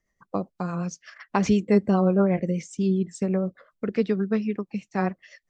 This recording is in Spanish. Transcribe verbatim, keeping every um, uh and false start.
papás, has intentado lograr decírselo, porque yo me imagino que estar